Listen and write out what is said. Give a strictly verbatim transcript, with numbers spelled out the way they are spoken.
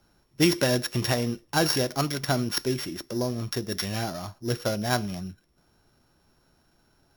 These beds contain as yet undetermined species belonging to the genera Lithonamion.